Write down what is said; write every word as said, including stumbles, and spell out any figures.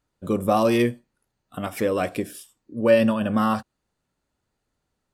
good value. And I feel like if we're not in a market